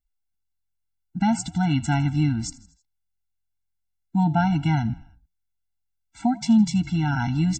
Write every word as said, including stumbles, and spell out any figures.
Best blades I have used. Will buy again. fourteen T P I used